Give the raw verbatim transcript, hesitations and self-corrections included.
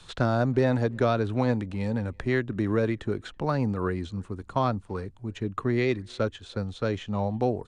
time, Ben had got his wind again and appeared to be ready to explain the reason for the conflict which had created such a sensation on board.